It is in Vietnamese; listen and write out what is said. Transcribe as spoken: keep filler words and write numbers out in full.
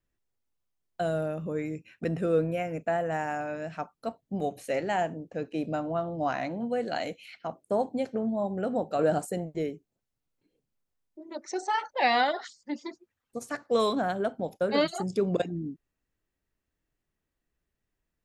Ờ, hồi bình thường nha, người ta là học cấp một sẽ là thời kỳ mà ngoan ngoãn với lại học tốt nhất đúng không? Lớp một cậu là học sinh gì? Cũng được xuất sắc hả? Xuất sắc luôn hả? Lớp một tớ được Ừ. học sinh trung bình.